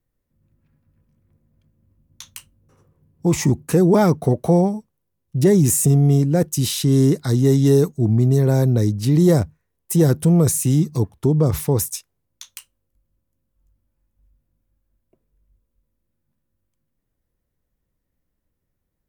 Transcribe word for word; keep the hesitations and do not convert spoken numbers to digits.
Oṣù kẹwàá àkọ́kọ́ jẹ́ ìsinmi láti ṣe ayẹyẹ òmìnira Nàìjíríà tí a tún mọ̀ sí October first.